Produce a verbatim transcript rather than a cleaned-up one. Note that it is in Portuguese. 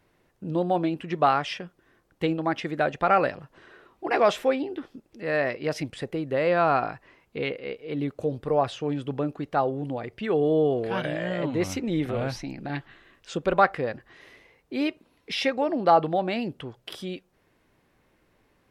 no momento de baixa, tendo uma atividade paralela. O negócio foi indo, é, e assim, pra você ter ideia, é, ele comprou ações do Banco Itaú no I P O, é, desse nível, é. assim, né? Super bacana. E chegou num dado momento que